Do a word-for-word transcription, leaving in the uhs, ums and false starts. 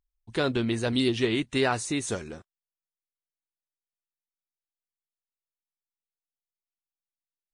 aucun de mes amis et j'ai été assez seul.